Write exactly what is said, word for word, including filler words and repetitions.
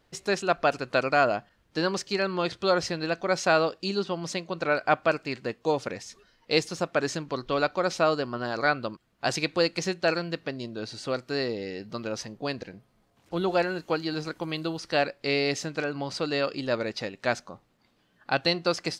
Esta es la parte tardada. Tenemos que ir al modo exploración del acorazado y los vamos a encontrar a partir de cofres. Estos aparecen por todo el acorazado de manera random, así que puede que se tarden dependiendo de su suerte de donde los encuentren. Un lugar en el cual yo les recomiendo buscar es entre el mausoleo y la brecha del casco. Atentos que